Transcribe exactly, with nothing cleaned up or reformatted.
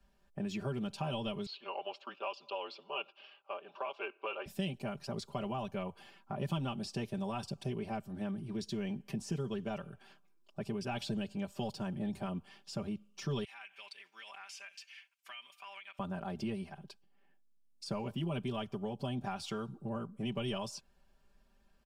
And as you heard in the title, that was, you know, almost three thousand dollars a month uh, in profit. But I think, because uh, that was quite a while ago, uh, if I'm not mistaken, the last update we had from him, he was doing considerably better. Like it was actually making a full-time income. So he truly had built a real asset from following up on that idea he had. So if you want to be like the role-playing pastor or anybody else,